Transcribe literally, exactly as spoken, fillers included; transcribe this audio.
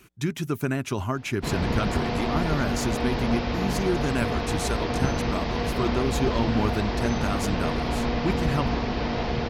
Due to the financial hardships in the country, the I R S is making it easier than ever to settle tax problems for those who owe more than ten thousand dollars. We can help.